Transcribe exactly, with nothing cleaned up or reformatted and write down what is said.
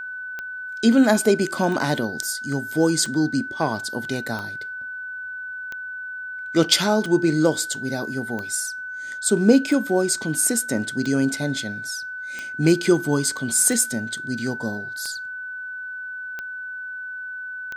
Even as they become adults, your voice will be part of their guide. Your child will be lost without your voice. So make your voice consistent with your intentions. Make your voice consistent with your goals.